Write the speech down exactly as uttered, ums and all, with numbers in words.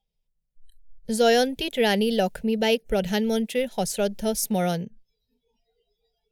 জয়ন্তীত ৰাণী লক্ষ্মীবাঈক প্ৰধানমন্ত্ৰীৰ সশ্ৰদ্ধ স্মৰণ